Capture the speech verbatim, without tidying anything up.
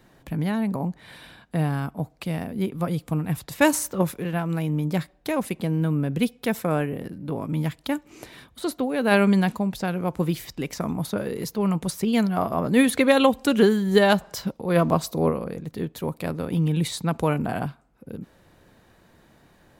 premiär en gång. Uh, och uh, gick på någon efterfest och ramlade in min jacka och fick en nummerbricka för då min jacka. Och så står jag där och mina kompisar var på vift liksom. Och så står någon på scenen och, och nu ska vi ha lotteriet. Och jag bara står och är lite uttråkad och ingen lyssnar på den där.